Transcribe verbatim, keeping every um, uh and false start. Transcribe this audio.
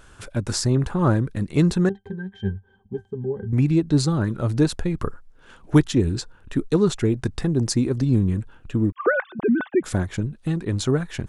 At the same time, an intimate connection with the more immediate design of this paper, which is to illustrate the tendency of the Union to repress domestic faction and insurrection.